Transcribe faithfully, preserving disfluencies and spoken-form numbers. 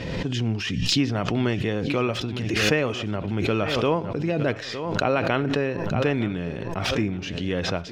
της μουσικής να πούμε και, και όλο αυτό και τη θέωση να πούμε και όλο αυτό, παιδιά εντάξει, καλά κάνετε, δεν είναι αυτή η μουσική για εσάς.